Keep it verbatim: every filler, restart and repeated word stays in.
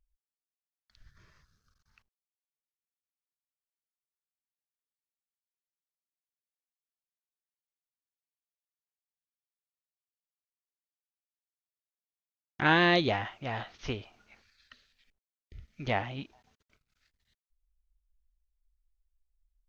Ah, ya, ya, sí, ya. Y,